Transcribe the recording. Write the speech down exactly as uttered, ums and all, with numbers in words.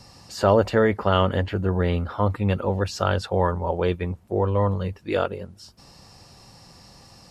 Solitary Clown entered the ring honking an oversized horn while waving forlornly to the audience.